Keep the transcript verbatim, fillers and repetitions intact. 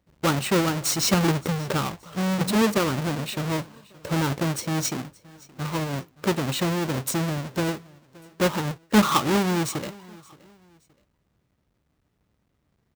晚睡晚起效率更高。我就会在晚上的时候头脑更清醒，然后各种生物的机能都都很更好用一些。